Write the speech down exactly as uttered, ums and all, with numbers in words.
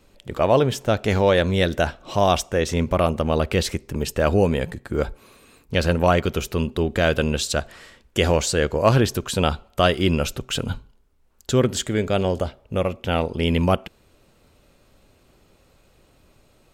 joka valmistaa kehoa ja mieltä haasteisiin parantamalla keskittymistä ja huomiokykyä, ja sen vaikutus tuntuu käytännössä kehossa joko ahdistuksena tai innostuksena. Suorituskyvyn kannalta noradrenaliini M A D